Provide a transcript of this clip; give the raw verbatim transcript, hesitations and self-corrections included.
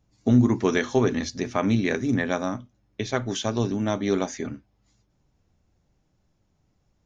Un grupo de jóvenes de familia adinerada es acusado de una violación.